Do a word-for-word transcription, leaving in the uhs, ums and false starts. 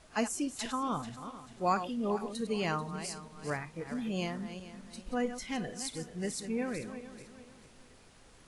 I see Tom walking over to the elms, racket in hand, to play tennis with Miss Muriel.